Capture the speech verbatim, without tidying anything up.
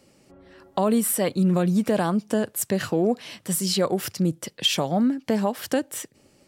Alles Invalidenrente zu bekommen, das ist ja oft mit Scham behaftet.